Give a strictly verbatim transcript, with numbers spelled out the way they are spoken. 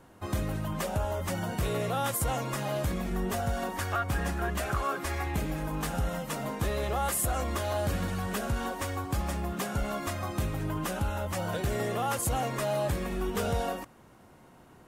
Pero asanga Pero asanga Pero asanga